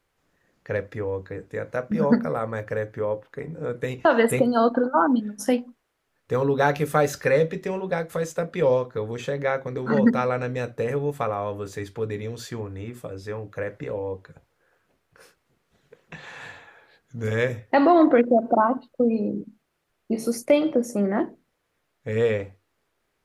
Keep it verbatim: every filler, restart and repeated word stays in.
Crepioca. Tem a tapioca lá, mas crepioca ainda tem, Talvez tem, tenha outro nome, não sei. tem um lugar que faz crepe e tem um lugar que faz tapioca. Eu vou chegar, quando eu voltar lá na minha terra, eu vou falar, ó, vocês poderiam se unir e fazer um crepioca, né? É bom porque é prático e, e sustenta, assim, né? É.